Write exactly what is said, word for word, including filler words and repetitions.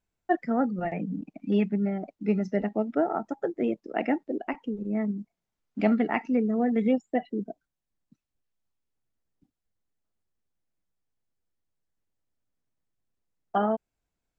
كوجبة يعني، هي بن- بالنسبة لك وجبة، أعتقد هي بتبقى جنب الأكل يعني، جنب الأكل اللي هو الغير صحي بقى. اه